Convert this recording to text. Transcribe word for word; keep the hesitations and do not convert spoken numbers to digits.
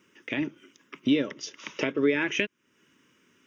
Okay, yields. Type of reaction,